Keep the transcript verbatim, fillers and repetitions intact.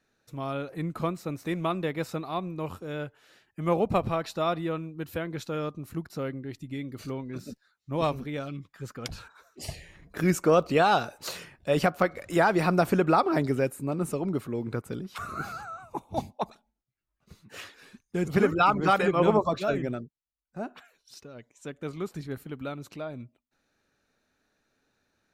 Mal in Konstanz den Mann, der gestern Abend noch äh, im Europapark-Stadion mit ferngesteuerten Flugzeugen durch die Gegend geflogen ist. Noah Brian, grüß Gott. Grüß Gott, ja. Ich hab ver- ja, wir haben da Philipp Lahm reingesetzt und dann ist er rumgeflogen tatsächlich. Philipp Lahm gerade im Europapark-Stadion genannt. Hä? Stark. Ich sag das lustig, weil Philipp Lahm ist klein.